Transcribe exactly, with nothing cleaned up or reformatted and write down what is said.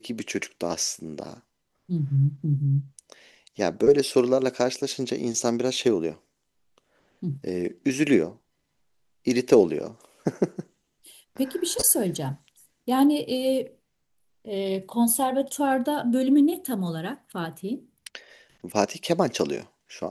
bir çocuktu aslında. Hı hı, hı hı, Ya böyle sorularla karşılaşınca insan biraz şey oluyor. hı. Ee, üzülüyor, irite oluyor. Peki bir şey söyleyeceğim. Yani e, e, konservatuvarda bölümü ne tam olarak Fatih'in? Fatih keman çalıyor şu